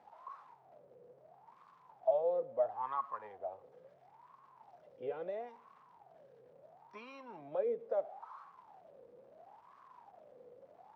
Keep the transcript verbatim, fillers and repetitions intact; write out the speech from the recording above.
और बढ़ाना पड़ेगा। यानी तीन मई तक